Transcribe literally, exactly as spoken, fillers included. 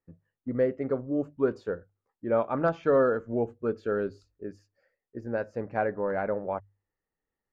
You may think of Wolf Blitzer. You know, I'm not sure if Wolf Blitzer is is is in that same category. I don't watch